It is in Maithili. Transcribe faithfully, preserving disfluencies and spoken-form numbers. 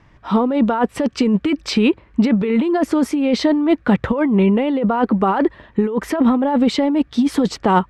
हम एहि बातसँ चिन्तित छी जे बिल्डिंग एसोसिएशनमे कठोर निर्णय लेबाक बाद लोकसभ हमरा विषयमे की सोचताह।